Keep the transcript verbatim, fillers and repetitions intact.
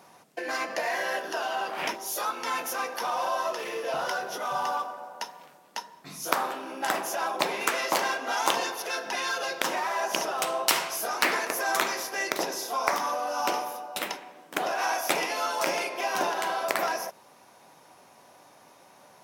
My bad luck. Some nights I call it a draw. Some nights I wish that my lips could build a castle. Some nights I wish they'd just fall off. But I still wake up. I